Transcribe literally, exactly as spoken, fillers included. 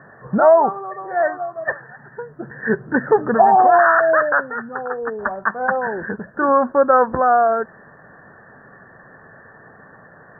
No! no, no, no yes! I'm gonna oh, record. No, I fell. Do it for the vlog.